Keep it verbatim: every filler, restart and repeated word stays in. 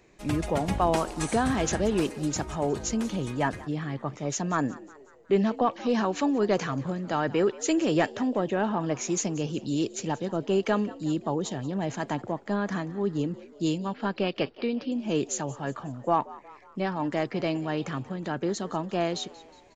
語廣播，而家係十一月二十號星期日，以下國際新聞。聯合國氣候峰會嘅談判代表星期日通過咗一項歷史性嘅協議，設立一個基金，以補償因為發達國家碳污染而惡化嘅極端天氣受害窮國。呢一項嘅決定為談判代表所講嘅